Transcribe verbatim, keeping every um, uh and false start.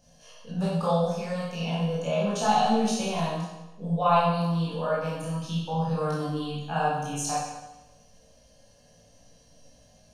the goal here at the end of the day, which I understand why we need organs and people who are in the need of these types